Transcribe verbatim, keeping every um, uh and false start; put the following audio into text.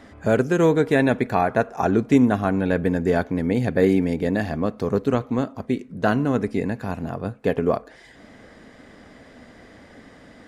හෘද රෝග කියන්නේ අපි කාටත් අලුතින් අහන්න ලැබෙන දෙයක් නෙමෙයි. හැබැයි මේ ගැන හැම තොරතුරක්ම අපි දන්නවද කියන කාරණාව ගැටලුවක්.